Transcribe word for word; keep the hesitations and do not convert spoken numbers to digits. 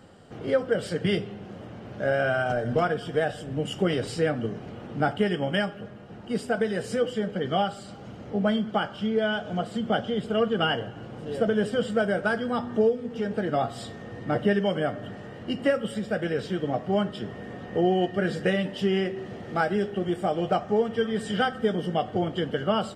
E eu percebi, é, embora estivéssemos nos conhecendo naquele momento, que estabeleceu-se entre nós uma empatia, uma simpatia extraordinária. Estabeleceu-se, na verdade, uma ponte entre nós, naquele momento. E tendo se estabelecido uma ponte, o presidente Marito me falou da ponte, eu disse, já que temos uma ponte entre nós,